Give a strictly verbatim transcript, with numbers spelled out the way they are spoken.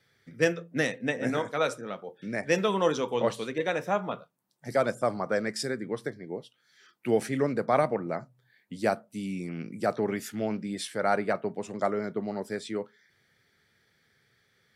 Δεν, ναι, ναι, ενώ καλά τι θέλω να πω. Ναι. Δεν τον γνώριζε ο κόσμος τότε και έκανε θαύματα. Έκανε θαύματα, είναι εξαιρετικός τεχνικός. Του οφείλονται πάρα πολλά για, τη, για το ρυθμό της Ferrari, για το πόσο καλό είναι το μονοθέσιο.